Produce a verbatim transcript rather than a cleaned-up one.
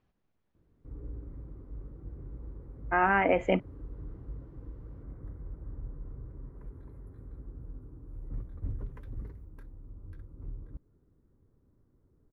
Ah, é sempre.